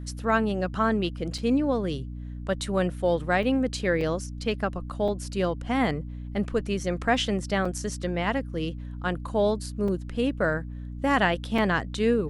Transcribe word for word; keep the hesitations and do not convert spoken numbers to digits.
thronging upon me continually, but to unfold writing materials, take up a cold steel pen, and put these impressions down systematically on cold, smooth paper, that I cannot do.